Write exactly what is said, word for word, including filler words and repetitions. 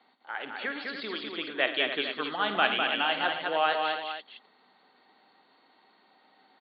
I'm curious to see what you think of that game, because for my money, and I have watched